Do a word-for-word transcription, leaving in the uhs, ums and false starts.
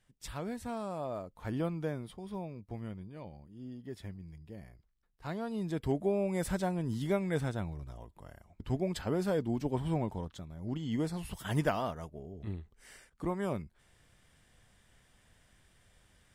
자회사 관련된 소송 보면은요, 이게 재밌는 게, 당연히 이제 도공의 사장은 이강래 사장으로 나올 거예요. 도공 자회사의 노조가 소송을 걸었잖아요. 우리 이 회사 소속 아니다라고. 음. 그러면